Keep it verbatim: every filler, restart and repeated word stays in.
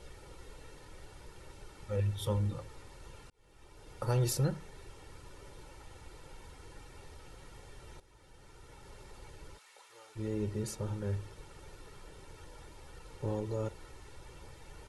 Ayın sonunda. Hangisini? Bir yediği sahne. Vallahi